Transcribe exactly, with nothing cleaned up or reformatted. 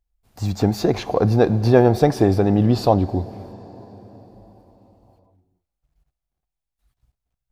dix-huitième siècle, je crois. dix-neuvième siècle, c'est les années mille huit cents, du coup.